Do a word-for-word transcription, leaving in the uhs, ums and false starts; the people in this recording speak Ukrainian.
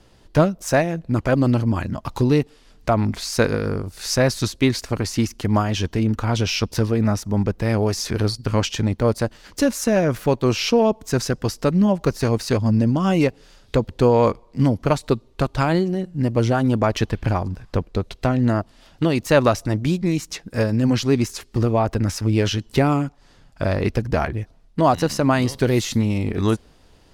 Та це, напевно, нормально. А коли там все, все суспільство російське майже, ти їм кажеш, що це ви нас бомбите, ось роздрощений, то це, це все фотошоп, це все постановка, цього всього немає. Тобто, ну, просто тотальне небажання бачити правди. Тобто, тотальна, ну, і це, власне, бідність, неможливість впливати на своє життя і так далі. Ну, а це все має історичні...